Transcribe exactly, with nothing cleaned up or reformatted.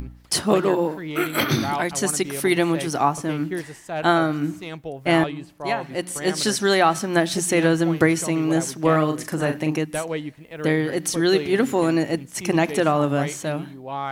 total artistic freedom, which was awesome. Okay, here's a set um, of sample values for all yeah, of these it's parameters. It's just really awesome that Shiseido's embracing this world, because I think it's there. It's really beautiful and it's connected all of us. So.